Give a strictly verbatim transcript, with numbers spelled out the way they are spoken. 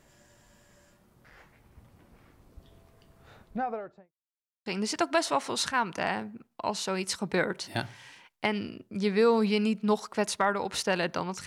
Er zit ook best wel veel schaamte, hè, als zoiets gebeurt. Ja. En je wil je niet nog kwetsbaarder opstellen dan het